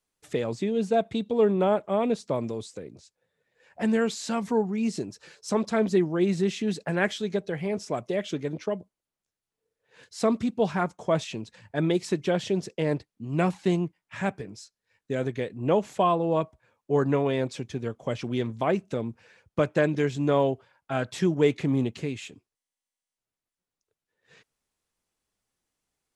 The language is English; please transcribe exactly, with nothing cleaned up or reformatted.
fails you is that people are not honest on those things. And there are several reasons. Sometimes they raise issues and actually get their hands slapped. They actually get in trouble. Some people have questions and make suggestions and nothing happens. They either get no follow-up or no answer to their question. We invite them, but then there's no uh, two-way communication.